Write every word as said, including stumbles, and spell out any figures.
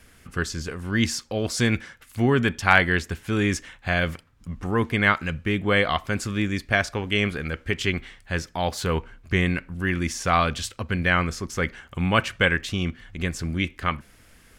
versus Reese Olson for the Tigers. The Phillies have broken out in a big way offensively these past couple games, and the pitching has also been really solid, just up and down. This looks like a much better team against some weak competition.